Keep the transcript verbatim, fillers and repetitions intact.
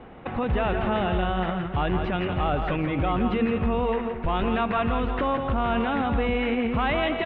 खोजा खाला आंचंग आसोंग निगाम जिनको पांगना बनोस्तो खाना बे हाय